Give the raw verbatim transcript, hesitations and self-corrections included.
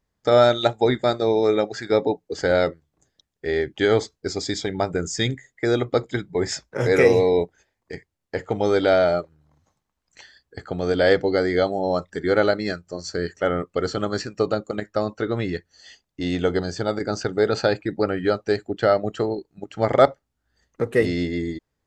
todas las boy band o la música pop. O sea, eh, yo eso sí soy más de N Sync que de los Backstreet Boys, Ok, pero es, es como de la es como de la época, digamos, anterior a la mía, entonces, claro, por eso no me siento tan conectado entre comillas. Y lo que mencionas de Canserbero, sabes que, bueno, yo antes escuchaba mucho mucho más rap ok.